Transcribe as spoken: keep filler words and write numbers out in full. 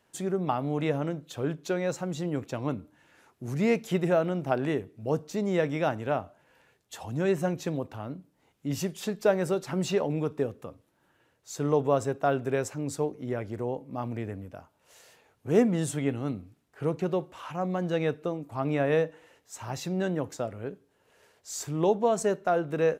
수기를 마무리하는 절정의 삼십육 장은 우리의 기대와는 달리 멋진 이야기가 아니라 전혀 예상치 못한 이십칠 장에서 잠시 언급되었던 슬로브앗의 딸들의 상속 이야기로 마무리됩니다. 왜 민수기는 그렇게도 파란만장했던 광야의 사십 년 역사를 슬로브앗의 딸들의